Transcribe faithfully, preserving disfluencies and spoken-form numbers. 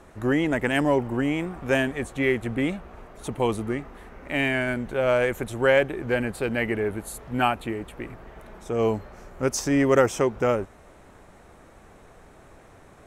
green, like an emerald green, then it's G H B, supposedly. And uh, if it's red, then it's a negative. It's not G H B. So let's see what our soap does.